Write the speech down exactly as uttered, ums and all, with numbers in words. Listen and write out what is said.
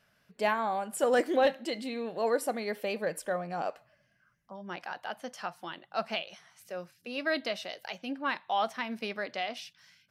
down. So like, what did you, what were some of your favorites growing up? Oh my God, that's a tough one. Okay. So favorite dishes. I think my all-time favorite dish